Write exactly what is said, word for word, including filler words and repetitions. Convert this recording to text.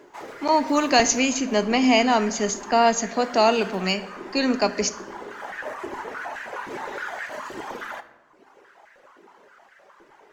Muuhulgas viisid nad mehe elamisest kaasa fotoalbumi külmkapist